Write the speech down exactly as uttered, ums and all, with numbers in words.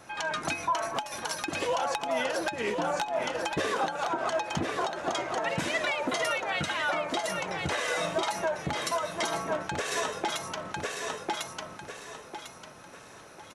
Watch the inmates. What are the inmates doing right now? What are they doing right now?